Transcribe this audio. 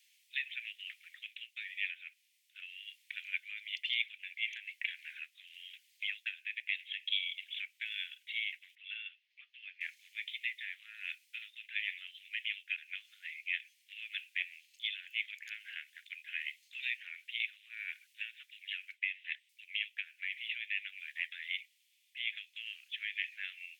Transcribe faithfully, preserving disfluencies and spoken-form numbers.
เล่นสโนว์บอร์ดเหมือนคนทั่วไปนี่แหละครับแล้วเผอิญว่ามีพี่คนหนึ่งที่สนิทกันนะครับเขามีโอกาสได้ไปเป็นสกีอินสตรัคเตอร์ที่บังคูเวอร์เมื่อก่อนเนี่ยผมก็คิดในใจว่าเออคนไทยอย่างเราคงไม่มีโอกาสเนาะอะไรอย่างเงี้ยเพราะว่ามันเป็นกีฬาที่ค่อนข้างห่างจากคนไทยก็เลยถามพี่เขาว่าแล้วถ้าผมอยากไปเป็นเนี่ยผมมีโอกาสไหมที่ช่วยแนะนำหน่อยได้ไหมพี่เขาก็ช่วยแนะน